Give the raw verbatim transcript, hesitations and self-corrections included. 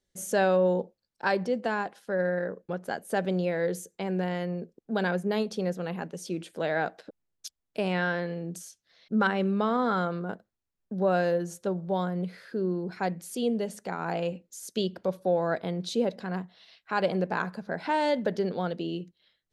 So I did that for, what's that, seven years. And then when I was nineteen is when I had this huge flare up. And my mom was the one who had seen this guy speak before, and she had kind of had it in the back of her head, but didn't want to be